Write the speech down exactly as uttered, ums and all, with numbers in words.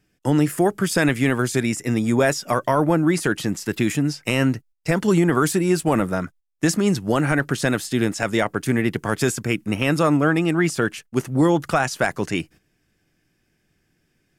Only four percent of universities in the U S are R one research institutions, and Temple University is one of them. This means one hundred percent of students have the opportunity to participate in hands-on learning and research with world-class faculty.